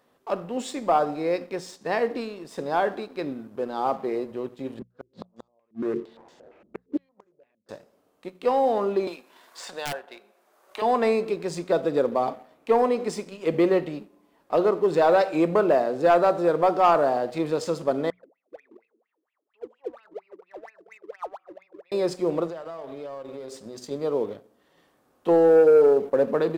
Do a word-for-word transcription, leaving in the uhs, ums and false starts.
और दूसरी बात ये है कि सीनियरिटी सीनियरिटी के बिना पे जो चीफ जस्टिस है कि क्यों ओनली सीनियरिटी, क्यों नहीं कि किसी का तजर्बा, क्यों नहीं किसी की एबिलिटी। अगर कोई ज़्यादा एबल है, ज़्यादा तजर्बाकार है चीफ जस्टिस बनने, इसकी उम्र ज़्यादा हो गई और ये सीनियर हो गया, तो पड़े पड़े भी